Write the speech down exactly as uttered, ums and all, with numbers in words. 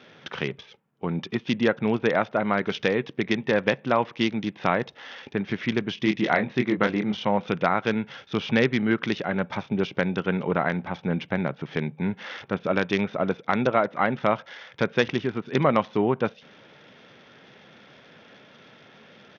Krebs. Und ist die Diagnose erst einmal gestellt, beginnt der Wettlauf gegen die Zeit, denn für viele besteht die einzige Überlebenschance darin, so schnell wie möglich eine passende Spenderin oder einen passenden Spender zu finden. Das ist allerdings alles andere als einfach. Tatsächlich ist es immer noch so, dass